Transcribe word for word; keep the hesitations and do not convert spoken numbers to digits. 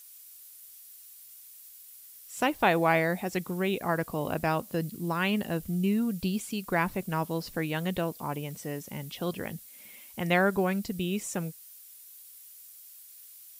Sci-Fi Wire has a great article about the line of new D C graphic novels for young adult audiences and children. And there are going to be some